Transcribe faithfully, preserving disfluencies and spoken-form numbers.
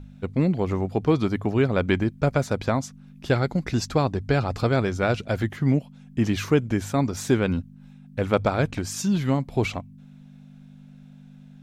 répondre, je vous propose de découvrir la B D Papa Sapiens, qui raconte l'histoire des pères à travers les âges avec humour et les chouettes dessins de Sévanie. Elle va paraître le six juin prochain.